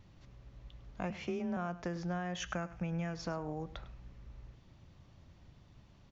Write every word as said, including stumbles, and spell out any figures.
афина а ты знаешь как меня зовут